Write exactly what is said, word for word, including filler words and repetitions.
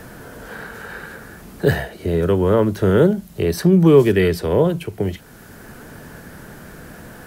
예, 여러분 아무튼 예, 승부욕에 대해서 조금